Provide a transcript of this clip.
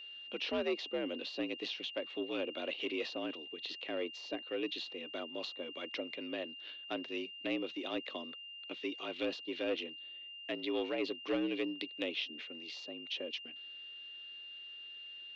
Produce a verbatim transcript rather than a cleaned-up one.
But try the experiment of saying a disrespectful word about a hideous idol which is carried sacrilegiously about Moscow by drunken men under the name of the icon of the Iversky Virgin, and you will raise a groan of indignation from these same churchmen.